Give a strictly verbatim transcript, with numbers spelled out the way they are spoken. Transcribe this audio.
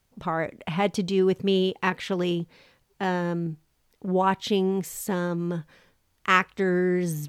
part had to do with me actually um, watching some actors